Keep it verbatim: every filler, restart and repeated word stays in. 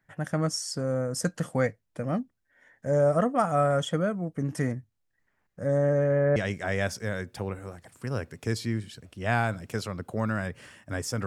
احنا خمس آه، ست اخوات، تمام. آه، اربع آه، شباب وبنتين. آه، I, I asked, I told her, like, I really like to kiss you. She's like, yeah. And I kiss her on the corner. I, and I send her